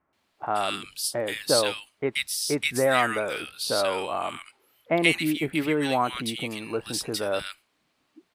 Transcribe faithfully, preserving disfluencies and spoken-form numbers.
Um, um so, so it's, it's it's there on those. So um, and if you if you really want to, you can listen to the